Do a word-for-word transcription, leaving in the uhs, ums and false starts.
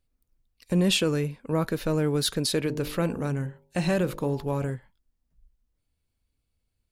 Initially, Rockefeller was considered the front-runner, ahead of Goldwater.